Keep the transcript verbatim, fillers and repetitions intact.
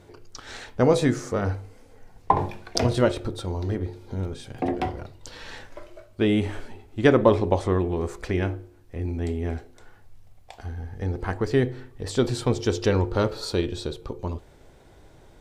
Now once you've uh, once you've actually put some on, maybe oh, the you get a little bottle of cleaner in the uh, uh, in the pack with you. It's just this one's just general purpose, so you just just put one on.